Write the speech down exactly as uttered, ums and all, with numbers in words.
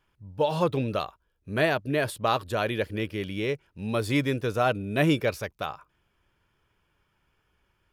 بہت عمدہ! میں اپنے اسباق جاری رکھنے کے لیے مزید انتظار نہیں کر سکتا۔